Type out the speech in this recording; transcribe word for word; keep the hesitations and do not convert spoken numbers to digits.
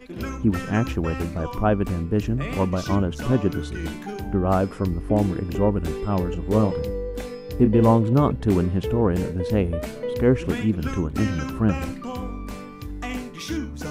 He was actuated by private ambition or by honest prejudices, derived from the former exorbitant powers of royalty. It belongs not to an historian of this age, scarcely even to an intimate friend.